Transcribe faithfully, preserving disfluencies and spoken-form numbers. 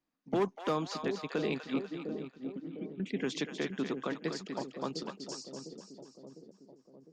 Both terms technically include frequently restricted to the context of consonants.